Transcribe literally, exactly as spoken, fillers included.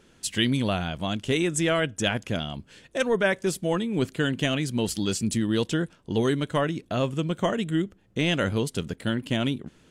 Streaming live on K N Z R dot com. And we're back this morning with Kern County's most listened to realtor, Lori McCarty of the McCarty Group, and our host of the Kern County